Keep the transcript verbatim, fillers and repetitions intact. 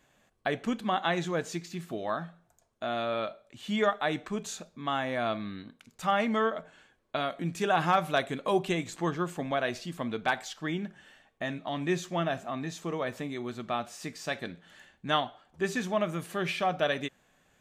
I put my I S O at sixty-four. Uh, here I put my um, timer uh, until I have like an okay exposure from what I see from the back screen. And on this one, on this photo, I think it was about six seconds. Now, this is one of the first shots that I did.